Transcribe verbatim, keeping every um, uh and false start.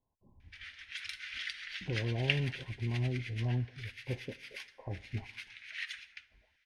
The lands of May belong to the Bishop of Cosma.